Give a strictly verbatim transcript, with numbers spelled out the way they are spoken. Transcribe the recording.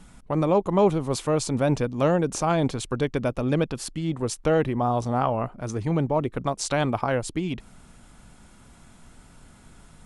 When the locomotive was first invented, learned scientists predicted that the limit of speed was thirty miles an hour, as the human body could not stand a higher speed.